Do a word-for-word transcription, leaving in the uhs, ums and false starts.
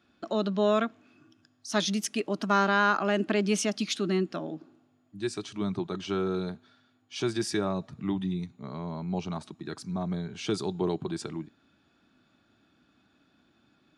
Odbor sa vždycky otvára len pre desať študentov. desať študentov, takže šesťdesiat ľudí uh, môže nastúpiť, ak máme šesť odborov po desať ľudí.